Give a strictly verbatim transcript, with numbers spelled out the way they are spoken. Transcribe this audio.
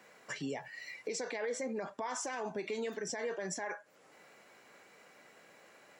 Eso que a veces nos pasa a un pequeño empresario pensar,